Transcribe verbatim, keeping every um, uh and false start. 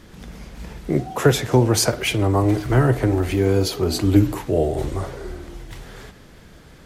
Critical reception among American reviewers was lukewarm.